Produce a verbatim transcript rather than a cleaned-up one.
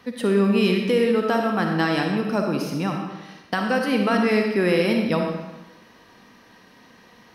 조용히 일대일로 따로 만나 양육하고 있으며 남가주 임마누엘 교회엔 영